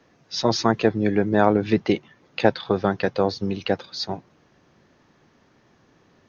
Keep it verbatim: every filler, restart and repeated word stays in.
cent cinq avenue Le Merle V T, quatre-vingt-quatorze mille quatre cents.